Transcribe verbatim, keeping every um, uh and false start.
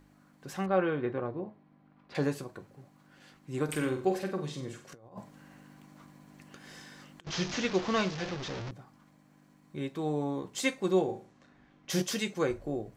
또 상가를 내더라도 잘 될 수밖에 없고, 이것들을 꼭 살펴보시는 게 좋고요. 주 출입구 코너인지 살펴보셔야 됩니다. 이 또 출입구도 주 출입구가 있고